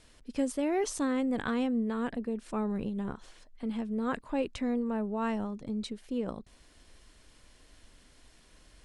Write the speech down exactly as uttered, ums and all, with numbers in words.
because they're a sign that I am not a good farmer enough and have not quite turned my wild into field.